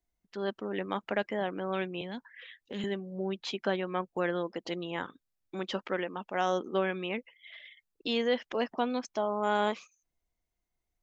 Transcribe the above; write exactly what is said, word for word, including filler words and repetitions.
Tuve problemas para quedarme dormida. Desde muy chica yo me acuerdo que tenía muchos problemas para dormir. Y después cuando estaba